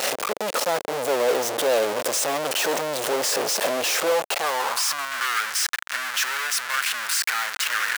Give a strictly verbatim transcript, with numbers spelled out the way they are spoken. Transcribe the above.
Completely Clapham Villa is gay with the sound of children's voices and the shrill carol of singing birds and the joyous barking of Skye terriers.